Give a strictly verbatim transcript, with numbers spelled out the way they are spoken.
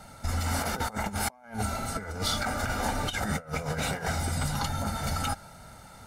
If I can find, there it is, the screwdriver's over here.